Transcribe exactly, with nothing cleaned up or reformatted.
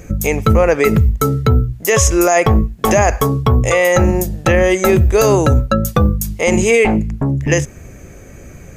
in front of it, just like that, and there you go. And here, let's